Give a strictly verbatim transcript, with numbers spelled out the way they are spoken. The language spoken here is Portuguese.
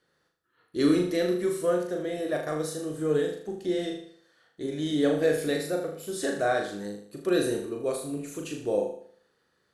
Eu entendo que o funk também ele acaba sendo violento porque ele é um reflexo da própria sociedade, né? Que, por exemplo, eu gosto muito de futebol.